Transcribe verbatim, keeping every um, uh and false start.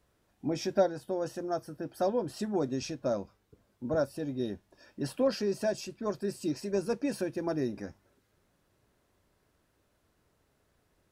Мы считали сто восемнадцатый псалом, сегодня считал брат Сергей. И сто шестьдесят четвёртый стих. Себе записывайте маленько.